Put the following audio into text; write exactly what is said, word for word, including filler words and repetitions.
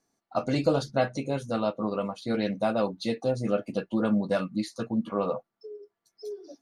Aplica les pràctiques de la programació orientada a objectes i l'arquitectura model vista controlador.